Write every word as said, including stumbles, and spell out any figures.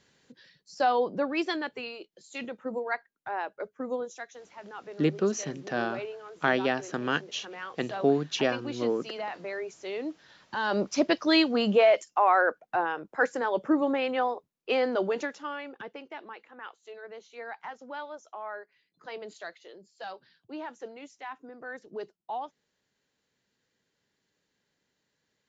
So the reason that the student approval rec uh, approval instructions have not been Lippo released Center, Arya Samaj, and so Ho Jiang we should Road. see that very soon. Um, typically, we get our um, personnel approval manual in the winter time. I think that might come out sooner this year, as well as our claim instructions. So we have some new staff members with all